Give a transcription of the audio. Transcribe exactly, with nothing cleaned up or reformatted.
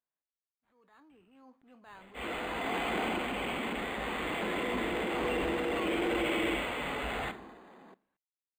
Dù đã nghỉ hưu nhưng bà Nguyễn